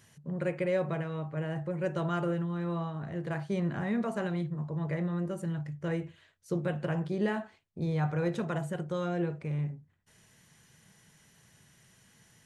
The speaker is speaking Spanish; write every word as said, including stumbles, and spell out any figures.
un recreo para, para después retomar de nuevo el trajín. A mí me pasa lo mismo, como que hay momentos en los que estoy súper tranquila y aprovecho para hacer todo lo que